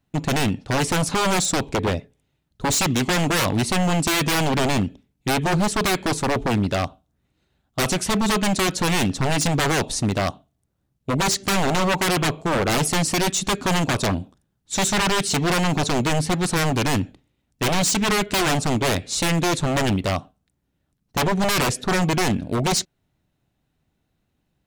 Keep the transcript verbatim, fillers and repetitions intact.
형태는 더 이상 사용할 수 없게 돼 도시 미관과 위생 문제에 대한 우려는 일부 해소될 것으로 보입니다. 아직 세부적인 절차는 정해진 바가 없습니다. 오개식당 운영 허가를 받고 라이센스를 취득하는 과정, 수수료를 지불하는 과정 등 세부 사항들은 내년 십일월께 완성돼 시행될 전망입니다. 대부분의 레스토랑들은 오개식